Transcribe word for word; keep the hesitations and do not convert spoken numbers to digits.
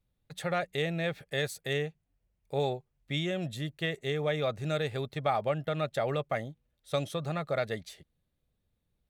ଏହାଛଡ଼ା N F S A O P M G K A Y ଅଧୀନରେ ହେଉଥିବା ଆବଣ୍ଟନ ଚାଉଳ ପାଇଁ ସଂଶୋଧନ କରାଯାଇଛି ।